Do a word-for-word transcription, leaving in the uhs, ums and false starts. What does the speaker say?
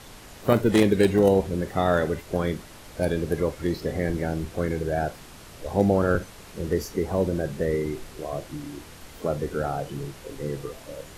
confronted the individual in the car, at which point that individual produced a handgun, pointed it at the homeowner, and basically held him at bay while he fled the garage in the neighborhood.